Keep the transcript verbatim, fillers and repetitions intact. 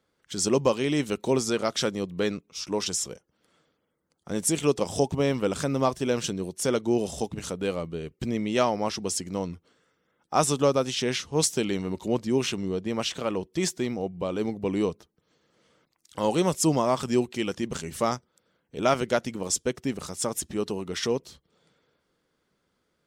שזה לא בריא לי, וכל זה רק שאני עוד בן שלוש עשרה. אני צריך להיות רחוק מהם, ולכן אמרתי להם שאני רוצה לגור רחוק מחדרה, בפנימייה או משהו בסגנון. אז עוד לא ידעתי שיש הוסטלים ומקומות דיור שמיועדים מה שקרה לאוטיסטים או בעלי מוגבלויות. ההורים מצאו מערך דיור קהילתי בחיפה, אליו הגעתי כבר ספקטי וחסר ציפיות או רגשות.